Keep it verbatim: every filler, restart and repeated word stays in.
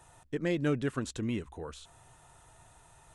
It made no difference to me, of course.